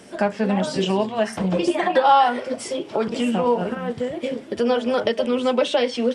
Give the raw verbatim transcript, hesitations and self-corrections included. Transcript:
Как ты думаешь, тяжело было с ним? Да, очень тяжело. Это нужно, это нужна большая сила.